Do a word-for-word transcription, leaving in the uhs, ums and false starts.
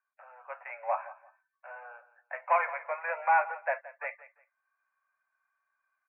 เออก็จริงว่ะเออไอ้ก้อยมันก็เรื่องมากตั้งแต่เด็ก